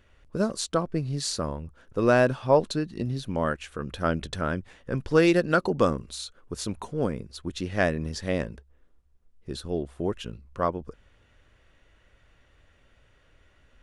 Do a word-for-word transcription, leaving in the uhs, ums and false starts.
Without stopping his song, the lad halted in his march from time to time and played at knucklebones with some coins which he had in his hand. His whole fortune, probably.